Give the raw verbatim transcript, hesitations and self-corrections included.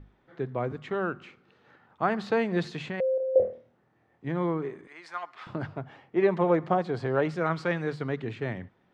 by the church. I am saying this to shame. You know, he's not, he didn't probably punch us here, right? He said, I'm saying this to make you ashamed.